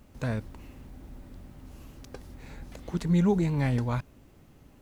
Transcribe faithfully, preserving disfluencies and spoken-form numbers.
แต่กูจะมีลูกยังไงวะ